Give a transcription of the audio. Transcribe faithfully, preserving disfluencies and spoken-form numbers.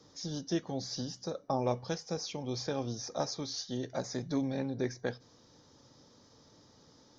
L'activité consiste en la prestation de services associés à ces domaines d'expertise.